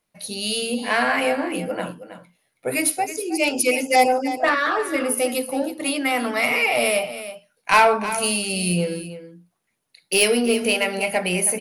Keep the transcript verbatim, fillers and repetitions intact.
Aqui, ah, eu não ligo não. Porque, tipo assim, gente, eles deram um prazo, eles têm que cumprir, né? Não é algo que eu inventei na minha cabeça